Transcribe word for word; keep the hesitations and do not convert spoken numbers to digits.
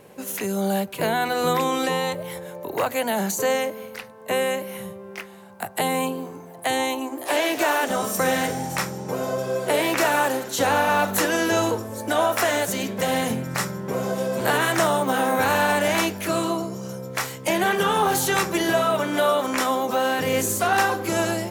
I feel like kinda lonely, but what can I say? I ain't, ain't, ain't got no friends. Ain't got a job to lose, no fancy things. And I know my ride ain't cool, and I know I should be low, no, no, but it's all good.